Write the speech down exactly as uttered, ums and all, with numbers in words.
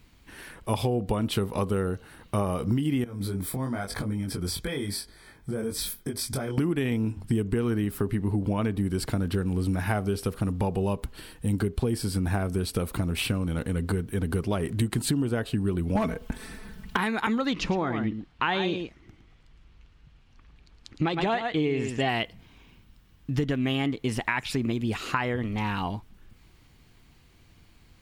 a whole bunch of other uh, mediums and formats coming into the space, that it's it's diluting the ability for people who want to do this kind of journalism to have their stuff kind of bubble up in good places and have their stuff kind of shown in a, in a good in a good light. Do consumers actually really want it? I'm I'm really torn. torn. I my, my gut, gut is that the demand is actually maybe higher now